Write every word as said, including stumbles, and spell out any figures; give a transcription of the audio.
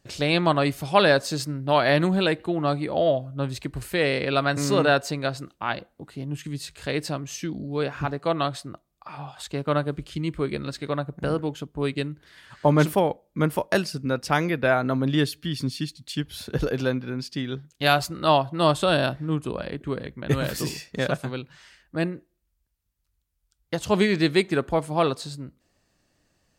reklamer, når I forholder jer til sådan, når jeg er nu heller ikke god nok i år, når vi skal på ferie, eller man sidder mm. der og tænker sådan, ej, okay, nu skal vi til Kreta om syv uger, jeg har det godt nok sådan, åh, skal jeg godt nok have bikini på igen, eller skal jeg godt nok have badebukser på igen? Og man, så, får, man får altid den der tanke der, når man lige har spist en sidste chips, eller et eller andet i den stil. Ja, sådan, nå, nå, så er jeg, nu du er jeg, du er jeg ikke, men nu er jeg død, ja. Så farvel. Men jeg tror virkelig, det er vigtigt at prøve at forholde dig til sådan,